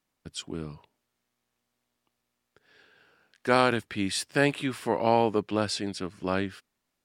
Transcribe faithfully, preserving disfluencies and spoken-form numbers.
its will. God of peace, thank you for all the blessings of life